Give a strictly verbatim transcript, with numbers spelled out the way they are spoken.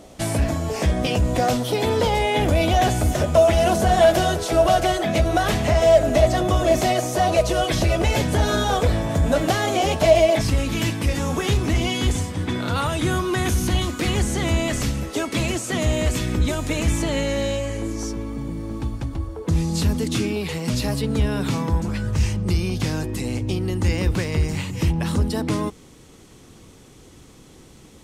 이건 hilarious. 우리로 살아도 추억은 in my head. 내 전부의 세상의 중심이던 넌 나에게 제일 큰 weakness. Are you missing pieces? Your pieces, your pieces. 잔뜩 취해 찾은 your home. 네 곁에 있는데 왜 나 혼자 보